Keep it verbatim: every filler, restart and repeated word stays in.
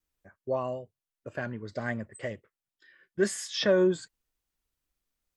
while the family was dying at the Cape. This shows